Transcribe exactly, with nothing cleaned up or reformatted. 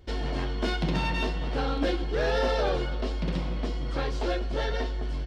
Coming through, Chrysler Plymouth.